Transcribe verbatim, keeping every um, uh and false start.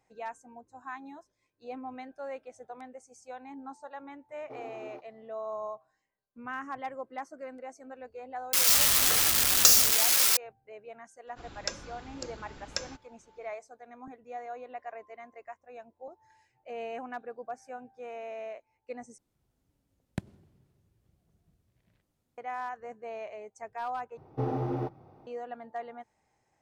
ya hace muchos años y es momento de que se tomen decisiones no solamente eh, en lo más a largo plazo que vendría siendo lo que es la doble que eh, viene a ser las reparaciones y demarcaciones, que ni siquiera eso tenemos el día de hoy en la carretera entre Castro y Ancud. Eh, es una preocupación que, que necesita desde eh, Chacao a que lamentablemente